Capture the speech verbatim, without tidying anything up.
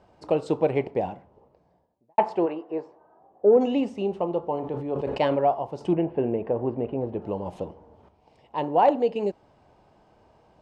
It's called Super Hit Pyar. That story is only seen from the point of view of the camera of a student filmmaker who's making his diploma film. And while making his